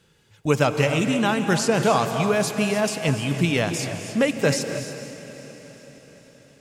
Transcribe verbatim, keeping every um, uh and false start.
With up to eighty-nine percent off U S P S and U P S. Make this...